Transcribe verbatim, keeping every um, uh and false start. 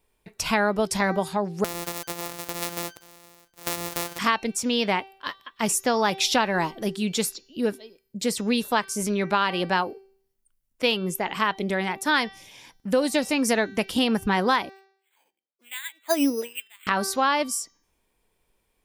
terrible, terrible, horrible happened to me that I, I still like shudder at. Like you just, you have just reflexes in your body about things that happened during that time. Those are things that are, that came with my life. Not until you leave the Housewives